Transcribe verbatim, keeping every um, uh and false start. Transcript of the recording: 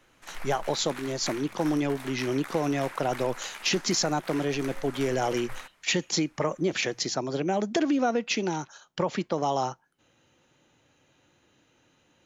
Ja osobne som nikomu neublížil, nikoho neokradol, všetci sa na tom režime podieľali, všetci, pro, nie všetci samozrejme, ale drvivá väčšina profitovala